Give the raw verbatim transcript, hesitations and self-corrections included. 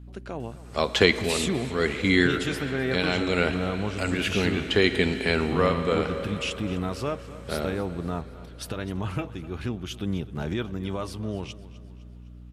I'll take one right here, and I'm gonna, I'm just going to take and, and rub. три-четыре назад стоял бы на стороне Марата и говорил бы, что нет, наверное, невозможно.